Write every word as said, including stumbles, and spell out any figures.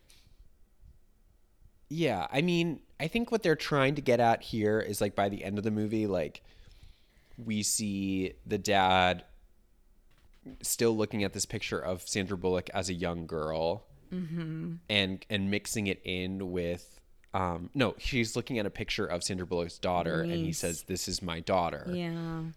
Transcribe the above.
Yeah, I mean, I think what they're trying to get at here is like by the end of the movie, like we see the dad still looking at this picture of Sandra Bullock as a young girl, mm-hmm. and and mixing it in with um no, she's looking at a picture of Sandra Bullock's daughter, niece. And he says, "This is my daughter." Yeah.